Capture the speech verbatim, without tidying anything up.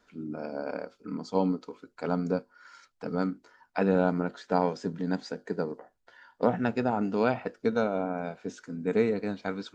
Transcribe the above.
في ال- في المصامت وفي الكلام ده. تمام. قال لي لا مالكش دعوة، سيب لي نفسك كده وروح. رحنا كده عند واحد كده في اسكندرية كده، مش عارف اسمه